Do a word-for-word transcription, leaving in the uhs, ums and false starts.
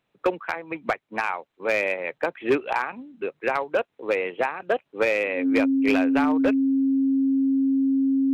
công khai minh bạch nào về các dự án được giao đất, về giá đất, về việc là giao đất